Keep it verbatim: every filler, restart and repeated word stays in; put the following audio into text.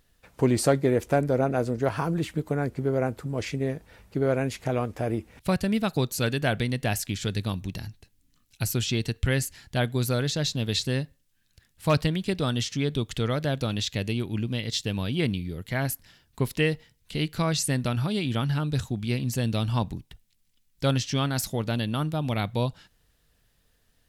پلیسا گرفتن دارن از اونجا حملش میکنن که ببرن تو ماشین که ببرنش کلانتری. فاطمی و قدس‌زاده در بین دستگیر شدگان بودند. اسوسییتد پرس در گزارشش نوشته فاطمی که دانشجوی دکترا در دانشکده علوم اجتماعی نیویورک است، گفته که ای کاش زندان‌های ایران هم به خوبی این زندان‌ها بود. دانشجویان از خوردن نان و مربا